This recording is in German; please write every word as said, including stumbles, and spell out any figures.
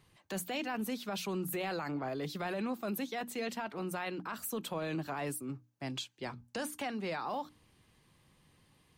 Das Date an sich war schon sehr langweilig, weil er nur von sich erzählt hat und seinen ach so tollen Reisen. Mensch, ja, das kennen wir ja auch.